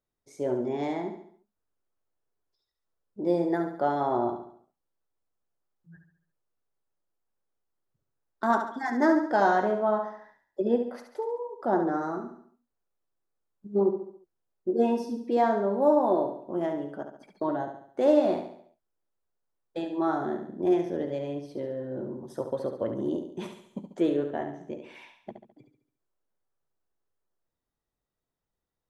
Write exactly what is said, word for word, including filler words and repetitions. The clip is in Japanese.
ですよね。で、なんかあ、ななんかあれはエレクトーンかな？もう、電子ピアノを親に買ってもらってで、まあ、ね、それで練習もそこそこにっていう感じでやって